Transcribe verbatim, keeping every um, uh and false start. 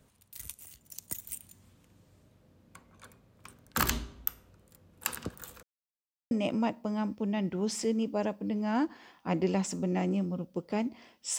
Nikmat pengampunan dosa ni para pendengar adalah sebenarnya merupakan